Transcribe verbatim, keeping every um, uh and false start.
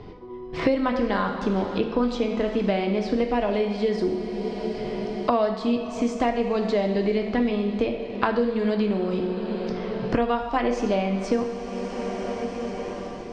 Fermati un attimo e concentrati bene sulle parole di Gesù. Oggi si sta rivolgendo direttamente ad ognuno di noi. Prova a fare silenzio